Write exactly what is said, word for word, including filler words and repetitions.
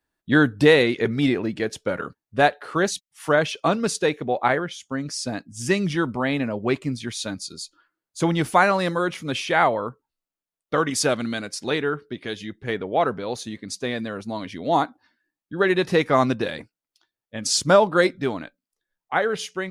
your day immediately gets better. That crisp, fresh, unmistakable Irish Spring scent zings your brain and awakens your senses. So when you finally emerge from the shower thirty-seven minutes later, because you pay the water bill so you can stay in there as long as you want, you're ready to take on the day and smell great doing it. Irish Spring